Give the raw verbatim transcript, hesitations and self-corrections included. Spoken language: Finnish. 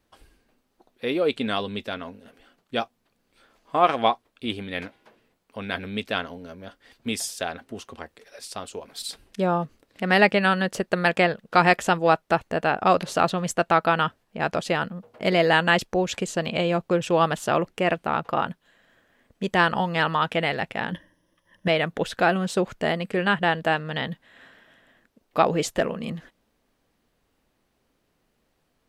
Ei ole ikinä ollut mitään ongelmia. Ja harva ihminen on nähnyt mitään ongelmia missään puskupräkkilässään Suomessa. Joo. Ja meilläkin on nyt sitten melkein kahdeksan vuotta tätä autossa asumista takana. Ja tosiaan elellään näissä puskissa, niin ei ole kyllä Suomessa ollut kertaakaan mitään ongelmaa kenelläkään meidän puskailun suhteen. Niin kyllä nähdään tämmöinen kauhistelu, niin